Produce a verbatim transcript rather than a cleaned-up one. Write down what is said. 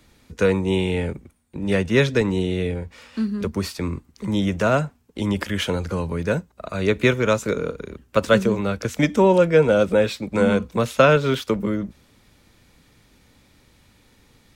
Это не, не одежда, не, угу. допустим, не еда и не крыша над головой, да? А я первый раз потратил угу. на косметолога, на, знаешь, на угу. массажи, чтобы...